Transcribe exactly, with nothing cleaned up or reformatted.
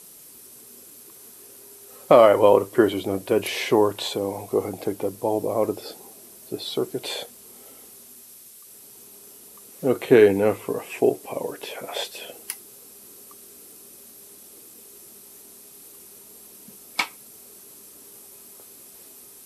Alright, well, it appears there's no dead short, so I'll go ahead and take that bulb out of this, this circuit. Okay, now for a full power test.